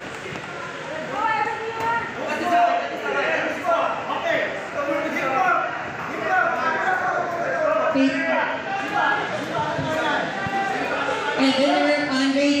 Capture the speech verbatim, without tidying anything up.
And winner Andre